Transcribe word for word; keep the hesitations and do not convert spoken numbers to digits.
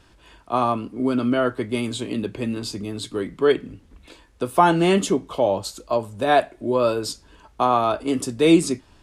um, when America gains her independence against Great Britain. The financial cost of that was, uh, in today's